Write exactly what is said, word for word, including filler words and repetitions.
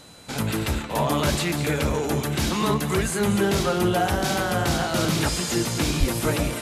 Or I'll let you go. I'm a prisoner of love. Nothing to be afraid.